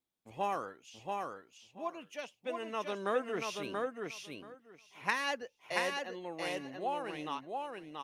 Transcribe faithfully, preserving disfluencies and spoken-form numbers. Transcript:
Horrors, horrors. What had just been another murder scene? Murder scene. Had Ed and Lorraine Warren not Warren not